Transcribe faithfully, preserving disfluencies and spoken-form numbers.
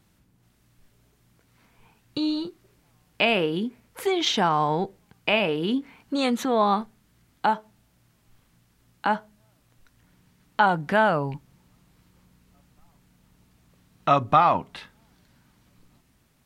一 a 字首 a 念作 a a ago about